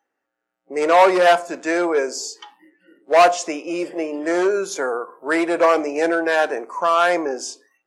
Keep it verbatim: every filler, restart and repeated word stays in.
I mean, all you have to do is watch the evening news or read it on the internet, and crime is